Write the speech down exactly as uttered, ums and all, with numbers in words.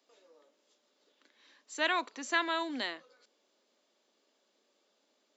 сорока ты самая умная